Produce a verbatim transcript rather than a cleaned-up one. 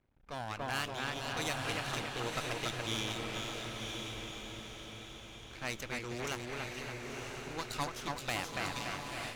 ก่อนหน้านี้ก็ยังไม่ยังทำตัวปกติดีใครจะไปรู้ล่ะว่าเขาคิดแบบแบบ